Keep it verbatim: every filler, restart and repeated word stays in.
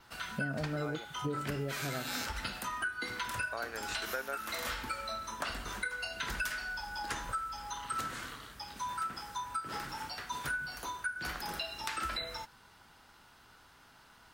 Yani onlara bu kutletleri yaparak. Aynen işte ben ben